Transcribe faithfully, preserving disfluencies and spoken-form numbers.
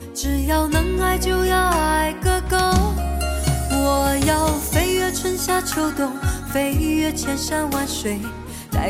只要能爱就要爱个够，我要飞越春夏秋冬，飞越千山万水，带